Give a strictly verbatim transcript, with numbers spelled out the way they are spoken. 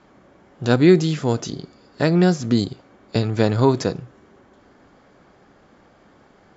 W D forty Agnes B and Van Houten